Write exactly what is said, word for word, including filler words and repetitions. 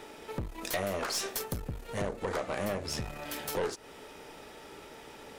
abs. I work out my abs. But